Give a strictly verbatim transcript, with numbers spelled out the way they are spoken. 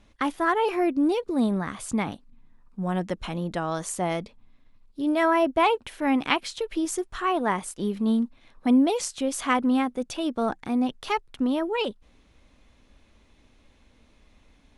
"I thought I heard nibbling last night," one of the penny dolls said. "You know, I begged for an extra piece of pie last evening when Mistress had me at the table, and it kept me awake."